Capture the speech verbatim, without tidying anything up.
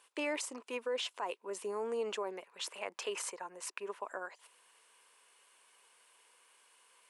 fierce and feverish fight was the only enjoyment which they had tasted on this beautiful earth.